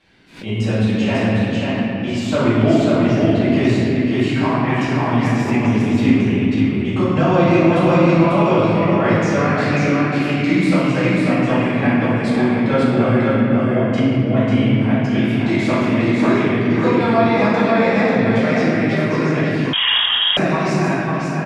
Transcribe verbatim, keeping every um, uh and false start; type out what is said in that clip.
In terms of change, it's so important, because, because you can't have time to think what you do. You've got no idea what's working or not working, right? So actually, so actually, if you do something, something hand off this work, it does work, don't know what deep, what deep impact. If you do something that is brilliant, you've got no idea how to do it.